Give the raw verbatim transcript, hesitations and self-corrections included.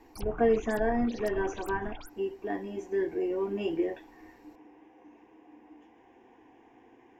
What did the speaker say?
Localizada entre la sabana y planicies del río Níger,